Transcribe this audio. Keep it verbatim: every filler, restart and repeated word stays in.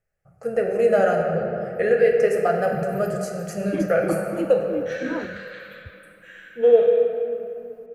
근데 우리나라는 뭐 엘리베이터에서 만나면 눈 마주치면 죽는 줄 알고 뭐